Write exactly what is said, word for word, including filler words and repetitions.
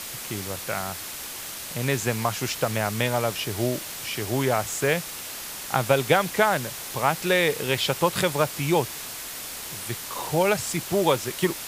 כאילו אתה, אין איזה משהו שאתה מאמר עליו שהוא, שהוא יעשה, אבל גם כאן, פרט לרשתות חברתיות, וכל הסיפור הזה, כאילו,